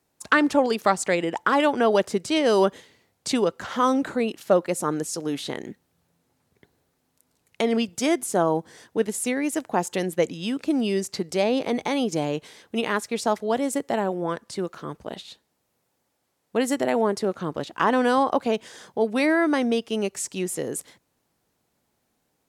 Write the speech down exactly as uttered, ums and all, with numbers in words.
I'm totally frustrated. I don't know what to do, to a concrete focus on the solution. And we did so with a series of questions that you can use today and any day when you ask yourself, what is it that I want to accomplish? What is it that I want to accomplish? I don't know. Okay, well, where am I making excuses?